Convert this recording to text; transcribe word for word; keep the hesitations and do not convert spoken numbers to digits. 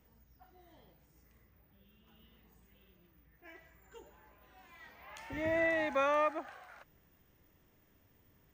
Yay, Bob!